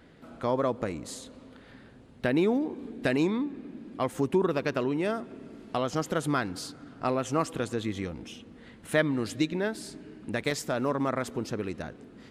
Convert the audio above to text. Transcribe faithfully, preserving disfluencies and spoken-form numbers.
que obre el país. Teniu, tenim el futur de Catalunya a les nostres mans, a les nostres decisions. Fem-nos dignes d'aquesta enorme responsabilitat.